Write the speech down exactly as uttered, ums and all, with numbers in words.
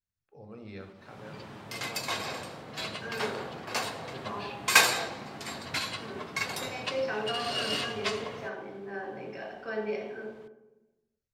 我们也看到。 非常高兴，也是讲您的那个观点，嗯。